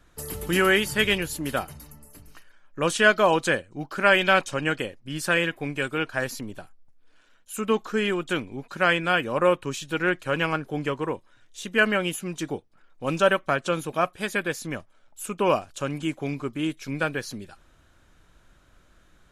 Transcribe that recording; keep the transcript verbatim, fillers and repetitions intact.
브이오에이 세계뉴스입니다. 러시아가 어제 우크라이나 전역에 미사일 공격을 가했습니다. 수도 크이우 등 우크라이나 여러 도시들을 겨냥한 공격으로 십여 명이 숨지고 원자력 발전소가 폐쇄됐으며 수도와 전기 공급이 중단됐습니다.